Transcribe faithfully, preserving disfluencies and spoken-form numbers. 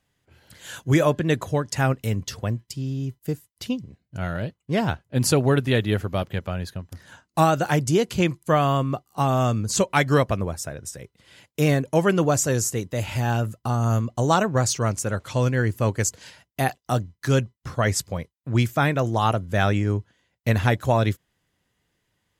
We opened in Corktown in twenty fifteen. All right. Yeah. And so where did the idea for Bobcat Bounties come from? Uh, the idea came from, um, so I grew up on the west side of the state. And over in the west side of the state, they have um, a lot of restaurants that are culinary focused at a good price point. We find a lot of value and high quality